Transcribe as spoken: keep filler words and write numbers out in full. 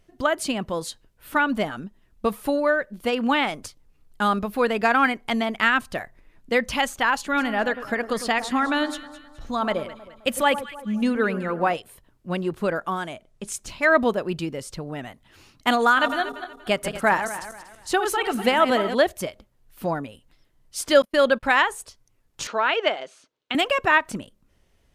blood samples from them before they went, um, before they got on it, and then after. Their testosterone and other critical sex hormones plummeted. It's like neutering your wife when you put her on it. It's terrible that we do this to women. And a lot of them get depressed. So it was like a veil that had lifted for me. Still feel depressed? Try this and then get back to me.